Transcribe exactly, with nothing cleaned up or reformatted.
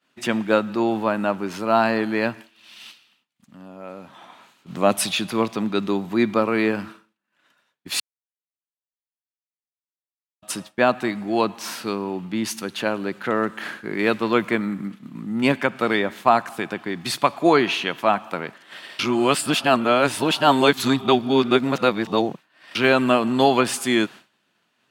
В третьем году война в Израиле, в двадцать четвёртом году выборы, двадцать пятый год убийство Чарли Кирк. И это только некоторые факты, такие беспокоящие факторы. Уже новости